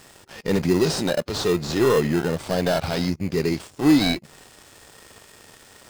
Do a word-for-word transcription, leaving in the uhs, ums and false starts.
And if you listen to episode zero, you're going to find out how you can get a free